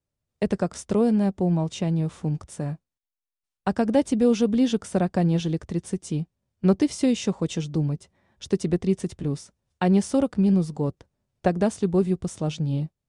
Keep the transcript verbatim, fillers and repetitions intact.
Это как встроенная по умолчанию функция. А когда тебе уже ближе к сорока, нежели к тридцати, но ты все еще хочешь думать, что тебе тридцать плюс, а не сорок минус год, тогда с любовью посложнее.